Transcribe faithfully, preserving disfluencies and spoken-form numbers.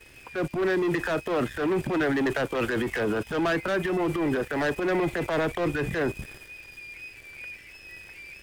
să punem indicator, să nu punem limitator de viteză, să mai tragem o dungă, să mai punem un separator de sens.